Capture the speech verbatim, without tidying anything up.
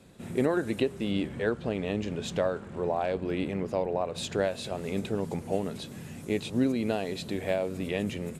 In order to get the airplane engine to start reliably and without a lot of stress on the internal components, it's really nice to have the engine